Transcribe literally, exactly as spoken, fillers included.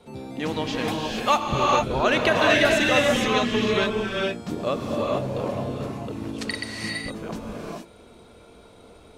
Et on enchaîne. Ah d'accord. Allez, quatre de dégâts, c'est gratuit, regarde ce que je fais. Hop, voilà.